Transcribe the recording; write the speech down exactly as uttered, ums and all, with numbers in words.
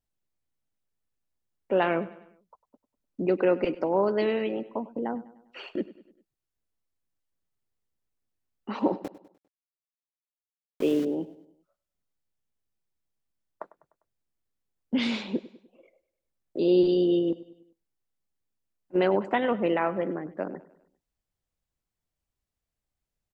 Claro, yo creo que todo debe venir congelado. Sí. Y me gustan los helados del McDonald's.